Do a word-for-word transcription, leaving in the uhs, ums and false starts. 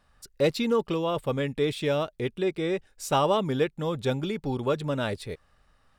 એચિનોક્લોઆ frumentacea એટલે કે સાવા મિલેટનો જંગલી પૂર્વજ મનાય છે.